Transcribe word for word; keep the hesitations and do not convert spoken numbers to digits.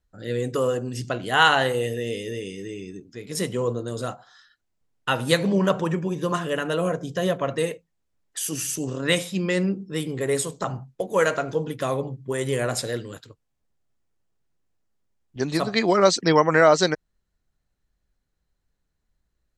eventos de municipalidades, de, de, de, de- de qué sé yo, ¿entendés? O sea, había como un apoyo un poquito más grande a los artistas y aparte su, su régimen de ingresos tampoco era tan complicado como puede llegar a ser el nuestro. O Yo entiendo sea, que igual, hace- de igual manera hacen